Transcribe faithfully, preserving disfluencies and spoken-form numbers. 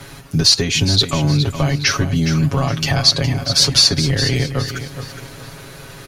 The station is owned by Tribune Broadcasting, a subsidiary of